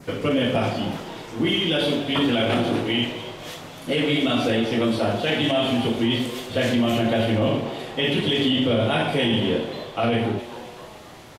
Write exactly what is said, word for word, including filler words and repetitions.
La première partie, oui, la surprise, c'est la grande surprise. Et oui, Marseille, c'est comme ça. Chaque dimanche, une surprise, chaque dimanche, un casino. Et toute l'équipe accueille avec eux.